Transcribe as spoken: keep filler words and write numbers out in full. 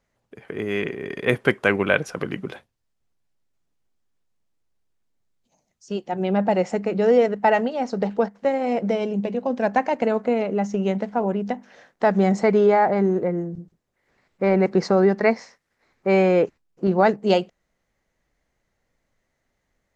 Eh, espectacular esa película. Sí, también me parece que yo, de- para mí eso, después de, del Imperio Contraataca, creo que la siguiente favorita también sería el, el, el episodio tres. Eh, igual, y hay